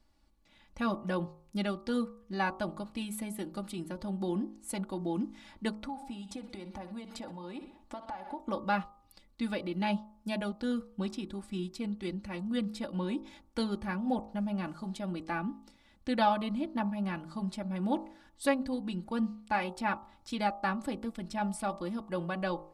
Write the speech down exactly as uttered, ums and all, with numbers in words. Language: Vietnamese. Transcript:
Theo hợp đồng, nhà đầu tư là Tổng Công ty Xây dựng Công trình Giao thông bốn, Senco bốn, được thu phí trên tuyến Thái Nguyên Chợ Mới và tại quốc lộ ba. Tuy vậy đến nay, nhà đầu tư mới chỉ thu phí trên tuyến Thái Nguyên Chợ Mới từ tháng một năm hai nghìn không trăm mười tám. Từ đó đến hết năm hai nghìn không trăm hai mươi mốt, doanh thu bình quân tại trạm chỉ đạt tám phẩy bốn phần trăm so với hợp đồng ban đầu.